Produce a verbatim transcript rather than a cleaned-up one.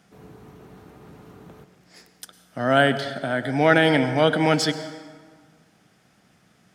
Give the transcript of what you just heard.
All right, uh, good morning and welcome once again.